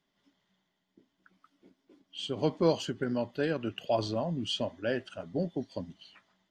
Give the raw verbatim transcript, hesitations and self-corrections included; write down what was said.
Ce report supplémentaire de trois ans nous semble être un bon compromis.